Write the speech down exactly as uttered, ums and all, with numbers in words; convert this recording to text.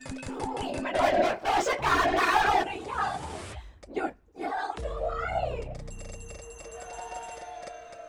นี่มันวันหยุดราชการแล้วหรือยังหยุดยาวด้วย